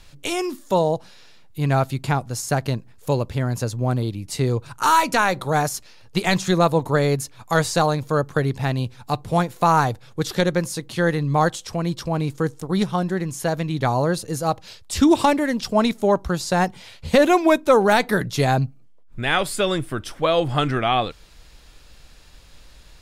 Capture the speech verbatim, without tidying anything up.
in full. You know, if you count the second full appearance as one eighty-two. I digress. The entry-level grades are selling for a pretty penny. A point five, which could have been secured in March twenty twenty for three hundred seventy dollars, is up two hundred twenty-four percent. Hit them with the record, Jem. Now selling for twelve hundred dollars.